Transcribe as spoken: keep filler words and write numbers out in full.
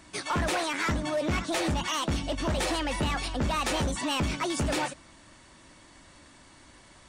All the way in Hollywood and I can't even act. They pull their cameras out and goddamn they snap. I used to want